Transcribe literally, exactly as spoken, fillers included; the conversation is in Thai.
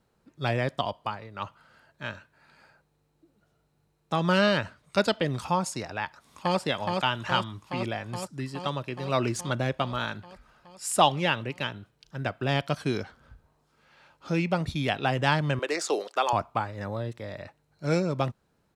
รายได้ต่อไปเนาะอ่ะต่อมาก็จะเป็นข้อเสียแหละข้อเสียของการทำ freelance digital marketing เรา list มาได้ประมาณสองอย่างด้วยกันอันดับแรกก็คือเฮ้ยบางทีอะรายได้มันไม่ได้สูงตลอดไปนะเว้ยแกเออบาง